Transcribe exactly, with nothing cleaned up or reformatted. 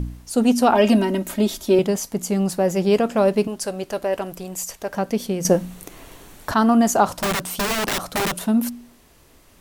sowie zur allgemeinen Pflicht jedes bzw. jeder Gläubigen zur Mitarbeit am Dienst der Katechese. Kanones achthundertvier und achthundertfünf